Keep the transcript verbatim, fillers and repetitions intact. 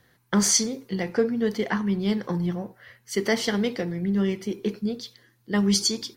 Ainsi, la communauté arménienne en Iran s'est affirmée comme une minorité ethnique, linguistique